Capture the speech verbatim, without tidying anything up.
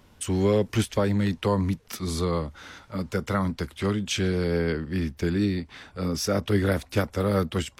Плюс това има и този мит за театралните актьори, че, видите ли, сега той играе в театъра, той ще